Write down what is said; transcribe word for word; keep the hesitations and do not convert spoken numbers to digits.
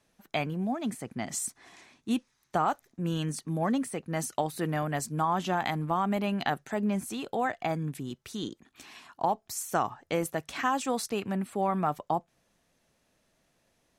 any morning sickness. 입덧 means morning sickness, also known as nausea and vomiting of pregnancy or N V P. 없어 is the casual statement form of 없